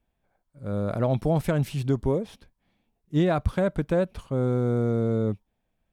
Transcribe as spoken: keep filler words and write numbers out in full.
Euh, alors, on pourra en faire une fiche de poste. Et après, peut-être, euh,